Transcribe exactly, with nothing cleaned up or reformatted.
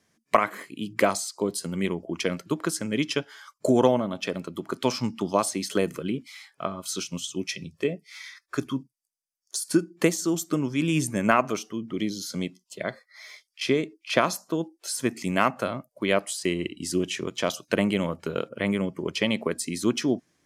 прах и газ, който се намира около черната дупка, се нарича корона на черната дупка. Точно това са изследвали а, всъщност учените, като те са установили изненадващо, дори за самите тях, че част от светлината, която се е излъчила, част от рентгеновото лъчение, което се е излъчило